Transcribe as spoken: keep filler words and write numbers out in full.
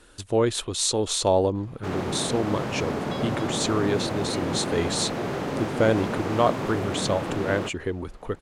His voice was so solemn, and there was so much of eager seriousness in his face, that Fanny could not bring herself to answer him with quick